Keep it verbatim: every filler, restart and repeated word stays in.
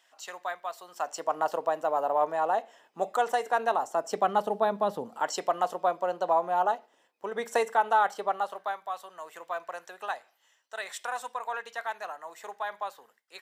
सातशे रुपयांपासून सातशे पन्नास रुपयांचा बाजारभाव मिळाला आहे। मुक्कल साईज कांद्याला सातशे पन्नास रुपयांपासून आठशे पन्नास रुपयांपर्यंत भाव मिळाला आहे। फुल बिग साईज कांदा आठशे पन्नास रुपयांपासून नऊशे रुपयांपर्यंत विकला आहे। तर एक्स्ट्रा सुपर क्वालिटीच्या कांद्याला नऊशे रुपयांपासून एक